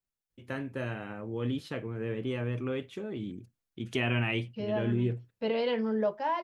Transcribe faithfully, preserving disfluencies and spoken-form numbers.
y tanta bolilla como debería haberlo hecho y, y quedaron ahí en el Quedaron ahí. olvido. ¿Pero era en un local